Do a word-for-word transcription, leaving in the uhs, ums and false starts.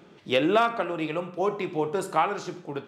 எல்லா கல்லூரிகளும் போட்டி போட்டு ஸ்காலர்ஷிப் கொடுத்து